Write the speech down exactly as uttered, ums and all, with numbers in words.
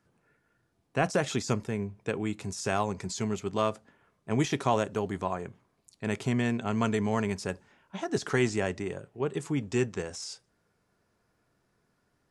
That's actually something that we can sell and consumers would love, and we should call that Dolby Volume. And I came in on Monday morning and said, I had this crazy idea. What if we did this?